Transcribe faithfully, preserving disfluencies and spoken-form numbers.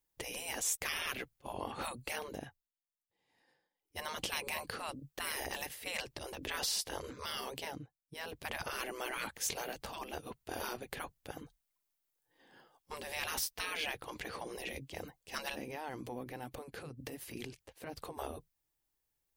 Det är skarp och huggande. Genom att lägga en kudde eller filt under brösten, magen, hjälper det armar och axlar att hålla uppe över kroppen. Om du vill ha större kompression i ryggen kan du lägga armbågarna på en kudde filt för att komma upp.